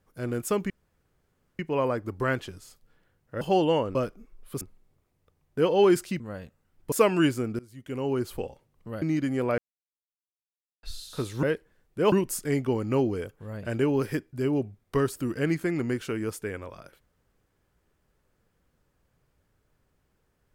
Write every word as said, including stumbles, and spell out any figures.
And then some people people are like the branches. Right? Hold on, but for, they'll always keep right. For some reason, you can always fall. Right. You need in your life because right, their roots ain't going nowhere. Right. And they will hit. They will burst through anything to make sure you're staying alive.